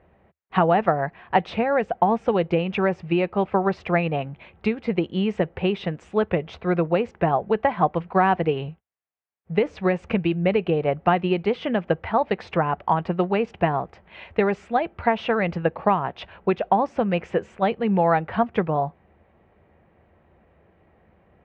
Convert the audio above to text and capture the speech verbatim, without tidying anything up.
However, a chair is also a dangerous vehicle for restraining due to the ease of patient slippage through the waist belt with the help of gravity. This risk can be mitigated by the addition of the pelvic strap onto the waist belt. There is slight pressure into the crotch, which also makes it slightly more uncomfortable.